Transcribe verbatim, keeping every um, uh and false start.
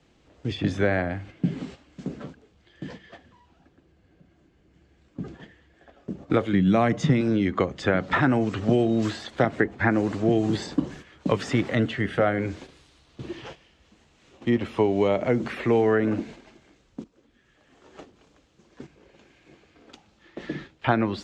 which is there. Lovely lighting. You've got uh, panelled walls, fabric panelled walls. Obviously entry phone. Beautiful uh, oak flooring. Panels